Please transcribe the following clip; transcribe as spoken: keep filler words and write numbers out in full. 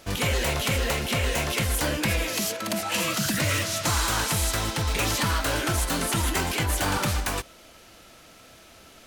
Kille, kille, kille, kitzel mich. Ich will Spaß. Ich habe Lust und such nen Kitzler.